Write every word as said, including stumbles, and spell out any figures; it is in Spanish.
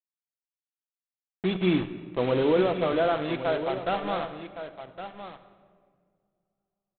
Titi, como le vuelvas a hablar a mi hija de fantasma,